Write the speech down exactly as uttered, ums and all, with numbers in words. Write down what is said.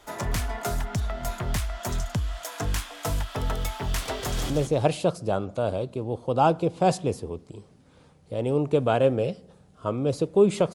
में से हर शख्स जानता है कि वो खुदा के फैसले से होती हैं, यानी उनके बारे में हम में से कोई शख्स